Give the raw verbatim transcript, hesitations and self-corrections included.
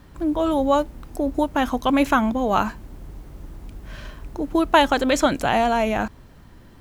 มึงก็รู้ว่ากูพูดไปเขาก็ไม่ฟังเปล่าวะกูพูดไปเขาจะไม่สนใจอะไรอะ